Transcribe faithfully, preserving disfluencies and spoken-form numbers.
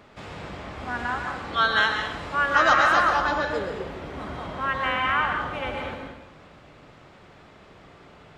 มาแล้วมาแล้วเขาบอกว่าส่งข้อให้คนอื่นมาแล้วพี่เลย